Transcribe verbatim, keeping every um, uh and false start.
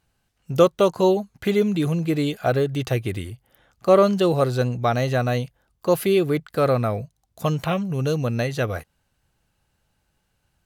दत्ताखौ film दिहुनगिरि आरो दिथागिरि करण जौहरजों बानायजानाय कॉफी विद करणआव खनथाम नुनो मोननाय जाबाय।